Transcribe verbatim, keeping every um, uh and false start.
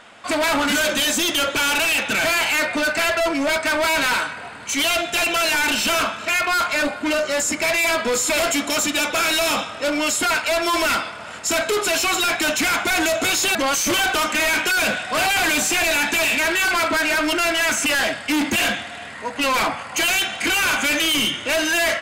Le désir de paraître. Tu aimes tellement l'argent que tu ne considères pas l'homme. C'est toutes ces choses-là que tu appelles le péché. Tu es ton créateur. Oh, le ciel et la terre. Il t'aime. Tu as un grand avenir.